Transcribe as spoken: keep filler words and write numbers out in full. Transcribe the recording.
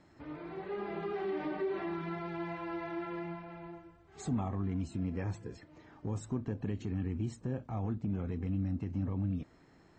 Sumarul emisiunii de astăzi. O scurtă trecere în revistă a ultimelor evenimente din România.